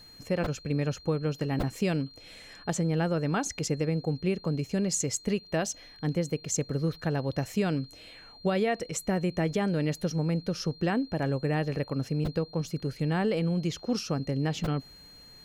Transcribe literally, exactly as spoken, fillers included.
a los primeros pueblos de la nación. Ha señalado además que se deben cumplir condiciones estrictas antes de que se produzca la votación. Wyatt está detallando en estos momentos su plan para lograr el reconocimiento constitucional en un discurso ante el National